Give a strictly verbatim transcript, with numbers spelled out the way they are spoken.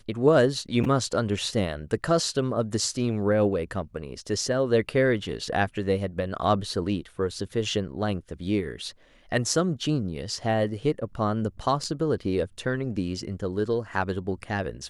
It was, you must understand, the custom of the steam railway companies to sell their carriages after they had been obsolete for a sufficient length of years, and some genius had hit upon the possibility of turning these into little habitable cabins